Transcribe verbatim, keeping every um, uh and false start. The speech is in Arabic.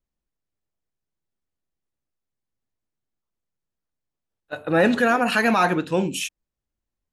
ما يمكن اعمل حاجه ما عجبتهمش.